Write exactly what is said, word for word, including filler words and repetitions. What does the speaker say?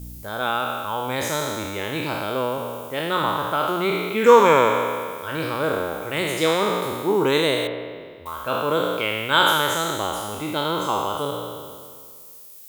दारा हांव मॅसांत बिरयानी खातालों तेन्ना म्हाका तातूंत एक किडो मेळ्ळो आनी हांवें रोखडेंच जेवण थुंकून उडयलें. म्हाका परत केन्नाच मॅसांत बासमती तांदूळ खावपाचो ना.